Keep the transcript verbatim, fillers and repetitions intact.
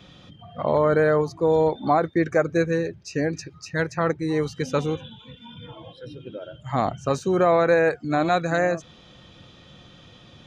और उसको मारपीट करते थे, छेड़ छेड़छाड़ किए उसके ससुर ससुर के द्वारा। हाँ, ससुर और ननद है।